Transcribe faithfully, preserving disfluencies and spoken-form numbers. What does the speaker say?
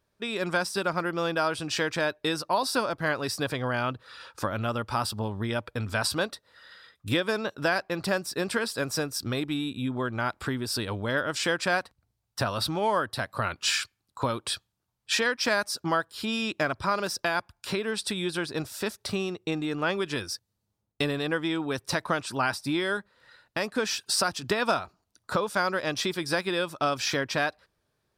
He invested one hundred million dollars in ShareChat is also apparently sniffing around for another possible re-up investment. Given that intense interest, and since maybe you were not previously aware of ShareChat, tell us more, TechCrunch. Quote, ShareChat's marquee and eponymous app caters to users in fifteen Indian languages. In an interview with TechCrunch last year, Ankush Sachdeva, co-founder and chief executive of ShareChat,